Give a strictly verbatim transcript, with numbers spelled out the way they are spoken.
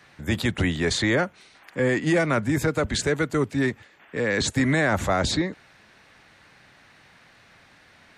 δική του ηγεσία, ε, ή αν αντίθετα πιστεύετε ότι ε, στη νέα φάση